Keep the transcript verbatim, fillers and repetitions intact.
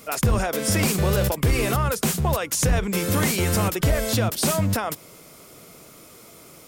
I still haven't seen. Well, if I'm being honest, more like seventy-three. It's hard to catch up sometimes.